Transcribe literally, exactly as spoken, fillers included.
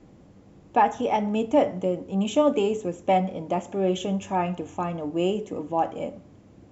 but he admitted the initial days were spent in desperation trying to find a way to avoid it